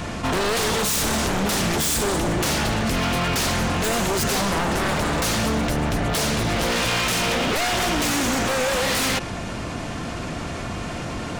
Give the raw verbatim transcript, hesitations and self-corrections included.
Oh, something in your soul, love was gonna run.